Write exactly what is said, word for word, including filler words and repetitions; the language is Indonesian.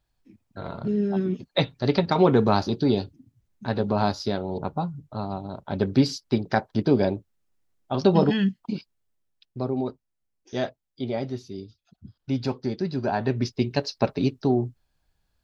Nah, Hmm. eh tadi kan kamu ada bahas itu ya, ada bahas yang apa? eh, ada bis tingkat gitu kan? Aku tuh baru Mm-mm. baru mau ya ini aja sih. Di Jogja itu juga ada bis tingkat seperti itu.